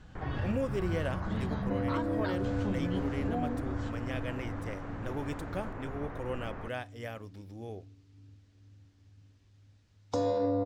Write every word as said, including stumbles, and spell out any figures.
Umuthi riera ni gukorwo riri horeru na iguru rina matu manyaganite na gugituka ni gukorwo na mbura ya ruthuthuo.